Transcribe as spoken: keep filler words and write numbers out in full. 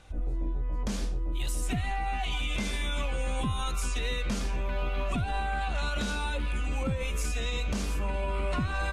You say you want it more. What are you waiting for?